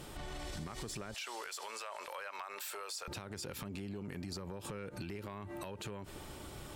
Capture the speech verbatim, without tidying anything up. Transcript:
Markus Leitschuh ist unser und euer Mann fürs Tagesevangelium in dieser Woche, Lehrer, Autor.